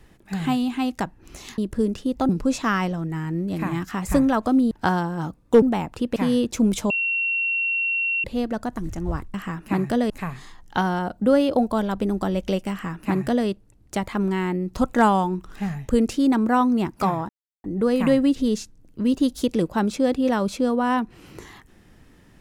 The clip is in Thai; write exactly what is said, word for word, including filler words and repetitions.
ให้ให้กับมีพื้นที่ต้นผู้ชายเหล่านั้นอย่างนี้ค่ะซึ่งเราก็มีกลุ่มแบบที่เป็นที่ชุมชนกรุงเทพแล้วก็ต่างจังหวัดนะคะมันก็เลยด้วยองค์กรเราเป็นองค์กรเล็กๆอะค่ะมันก็เลยจะทำงานทดลองพื้นที่นำร่องเนี่ยก่อนด้วยด้วยวิธีวิธีคิดหรือความเชื่อที่เราเชื่อว่า